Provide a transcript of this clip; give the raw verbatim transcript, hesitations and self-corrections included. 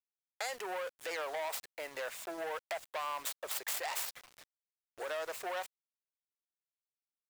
and or they are lost in their four F-bombs of success. What are the four F